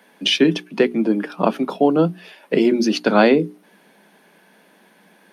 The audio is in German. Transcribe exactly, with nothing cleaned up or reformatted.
Schild bedeckenden Grafenkrone erheben sich drei